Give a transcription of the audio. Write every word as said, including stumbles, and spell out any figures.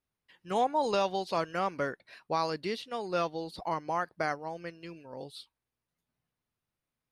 Normal levels are numbered, while additional levels are marked by Roman numerals.